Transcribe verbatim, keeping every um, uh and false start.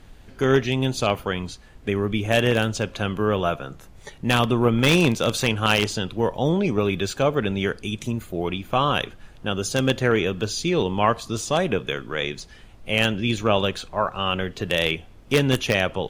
scourging and sufferings, they were beheaded on September eleventh. Now, the remains of Saint Hyacinth were only really discovered in the year eighteen forty-five. Now, the cemetery of Basile marks the site of their graves, and these relics are honored today in the chapel